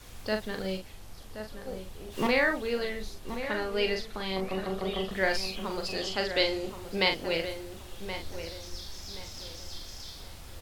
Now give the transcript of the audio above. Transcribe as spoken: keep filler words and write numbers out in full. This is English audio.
Definitely. Definitely. Mayor Wheeler's kind of latest plan to address homelessness has been met with met with